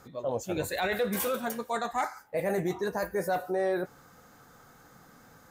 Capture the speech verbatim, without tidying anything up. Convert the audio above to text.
ঠিক আছে। আর এটা ভিতরে থাকবে কয়টা থাক? এখানে ভিতরে থাকতেছে আপনার